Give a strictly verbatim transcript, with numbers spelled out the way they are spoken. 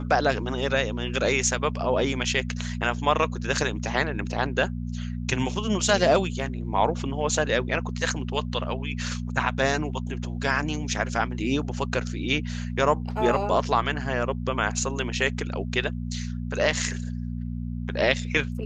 بقلق من غير من غير اي سبب او اي مشاكل. يعني أنا في مره كنت داخل امتحان، الامتحان ده كان المفروض انه سهل قوي، يعني معروف ان هو سهل قوي. انا كنت داخل متوتر قوي وتعبان وبطني بتوجعني ومش عارف اعمل ايه وبفكر في ايه، يا رب يا رب اه. اطلع منها، يا رب ما يحصل لي مشاكل او كده. في الاخر في الاخر